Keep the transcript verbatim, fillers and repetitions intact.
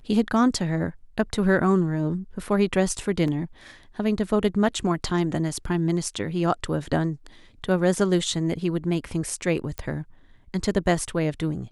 He had gone to her, up to her own room, before he dressed for dinner, having devoted much more time than as Prime Minister he ought to have done to a resolution that he would make things straight with her, and to the best way of doing it.